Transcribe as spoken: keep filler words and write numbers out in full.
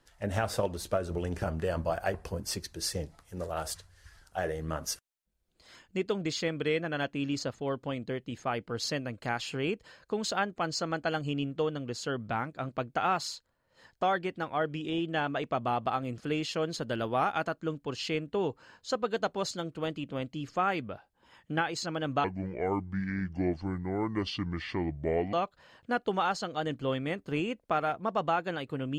and household disposable income down by eight point six percent in the last eighteen months. Nitong Disyembre, nananatili sa four point three five percent ang cash rate kung saan pansamantalang hininto ng Reserve Bank ang pagtaas. Target ng R B A na maipababa ang inflation sa dalawa at tatlong porsyento sa pagtatapos ng twenty twenty-five. Nais naman ng bagong R B A Governor na si Michelle Bullock na tumaas ang unemployment rate para mapabagal ang ekonomiya